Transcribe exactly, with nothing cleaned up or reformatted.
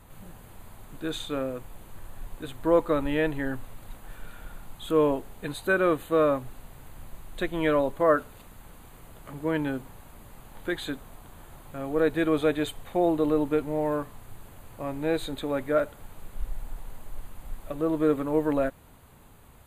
this uh, this broke on the end here. So instead of uh, taking it all apart, I'm going to fix it. Uh, what I did was I just pulled a little bit more on this until I got a little bit of an overlap.